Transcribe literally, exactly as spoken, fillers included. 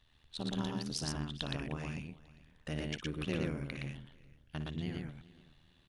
Sometimes the sound died away, then it grew clearer again, and nearer.